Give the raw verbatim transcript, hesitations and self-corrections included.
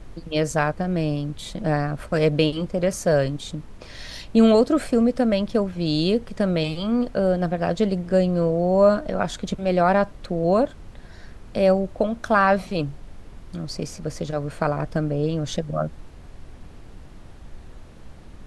Exatamente. É, foi é bem interessante. E um outro filme também que eu vi, que também, ah, na verdade, ele ganhou, eu acho que de melhor ator, é o Conclave. Não sei se você já ouviu falar também, ou chegou a...